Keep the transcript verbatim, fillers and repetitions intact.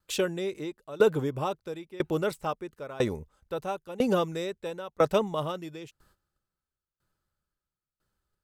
પરીક્ષણને એક અલગ વિભાગ તરીકે પુનર્સ્થાપિત કરાયું તથા કનિંઘહામને તેના પ્રથમ મહાનિદેશક